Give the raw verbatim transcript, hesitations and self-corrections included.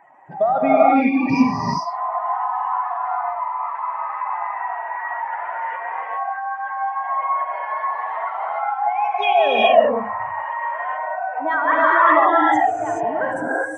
Bobby Eakes. Thank you. Now I want to take that person.